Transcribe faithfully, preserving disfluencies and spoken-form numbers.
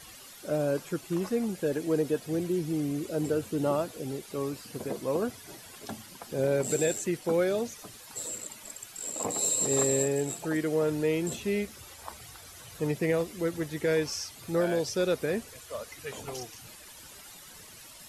uh, trapezing, that it, when it gets windy he undoes the knot and it goes a bit lower. Uh, Benetzi foils and three to one main sheet. Anything else? What would you guys normal uh, setup, eh? It's got a traditional